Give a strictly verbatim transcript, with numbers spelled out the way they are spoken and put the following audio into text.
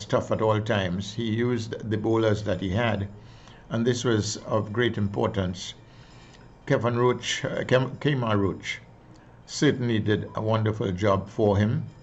tough at all times. He used the bowlers that he had, and this was of great importance. Kevin Roach, uh, Kemar Roach certainly did a wonderful job for him.